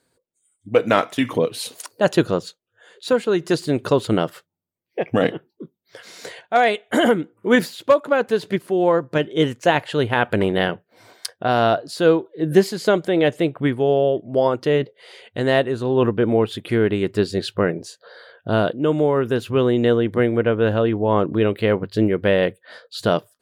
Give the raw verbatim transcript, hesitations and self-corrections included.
But not too close. Not too close. Socially distant, close enough. Right. All right. We've spoke about this before, but it's actually happening now. Uh, so this is something I think we've all wanted, and that is a little bit more security at Disney Springs. Uh, no more of this willy-nilly, bring whatever the hell you want, we don't care what's in your bag stuff.